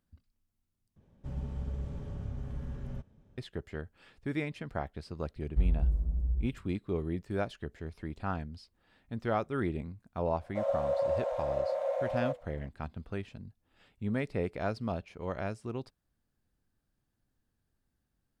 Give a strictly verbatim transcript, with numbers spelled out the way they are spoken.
Scripture through the ancient practice of Lectio Divina. Each week we will read through that scripture three times, and throughout the reading I will offer you prompts to hit pause for a time of prayer and contemplation. You may take as much or as little time